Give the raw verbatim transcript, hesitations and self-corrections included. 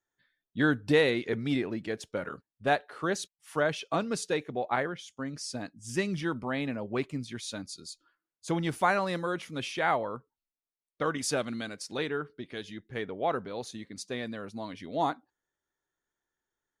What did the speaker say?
your day immediately gets better. That crisp, fresh, unmistakable Irish Spring scent zings your brain and awakens your senses. So when you finally emerge from the shower thirty-seven minutes later, because you pay the water bill so you can stay in there as long as you want,